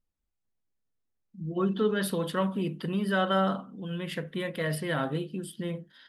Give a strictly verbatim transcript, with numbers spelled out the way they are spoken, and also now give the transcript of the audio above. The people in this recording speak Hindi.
वही तो मैं सोच रहा हूँ कि इतनी ज्यादा उनमें शक्तियां कैसे आ गई कि उसने